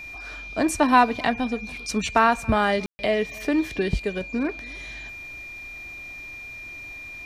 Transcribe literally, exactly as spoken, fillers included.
Und zwar habe ich einfach so zum Spaß mal die L fünf durchgeritten.